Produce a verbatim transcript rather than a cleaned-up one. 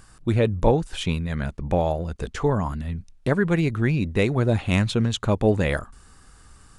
We had both seen them at the ball at the Turon, and everybody agreed they were the handsomest couple there.